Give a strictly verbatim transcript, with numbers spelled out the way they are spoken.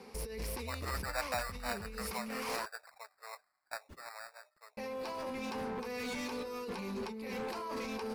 Where you looking? You can call me.